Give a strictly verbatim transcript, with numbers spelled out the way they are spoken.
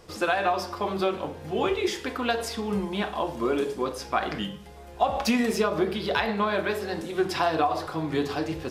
was dabei rauskommen soll, obwohl die Spekulationen mehr auf World at War zwei liegen. Ob dieses Jahr wirklich ein neuer Resident Evil Teil rauskommen wird, halte ich persönlich